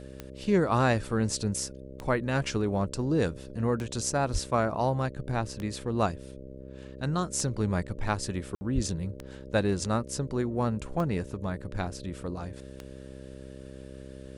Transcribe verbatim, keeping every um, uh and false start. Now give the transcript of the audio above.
Here I, for instance, quite naturally want to live in order to satisfy all my capacities for life, and not simply my capacity for reasoning, that is, not simply one twentieth of my capacity for life.